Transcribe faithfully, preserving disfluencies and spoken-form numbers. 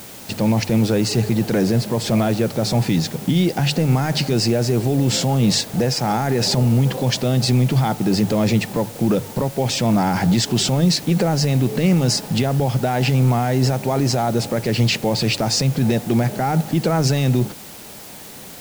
Então nós temos aí cerca de trezentos profissionais de educação física. E as temáticas e as evoluções dessa área são muito constantes e muito rápidas. Então a gente procura proporcionar discussões e trazendo temas de abordagem mais atualizadas para que a gente possa estar sempre dentro do mercado e trazendo